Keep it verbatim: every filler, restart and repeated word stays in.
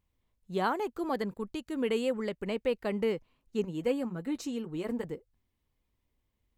யானைக்கும் அதன் குட்டிக்கும் இடையே உள்ள பிணைப்பைக் கண்டு என் இதயம் மகிழ்ச்சியில் உயர்ந்தது.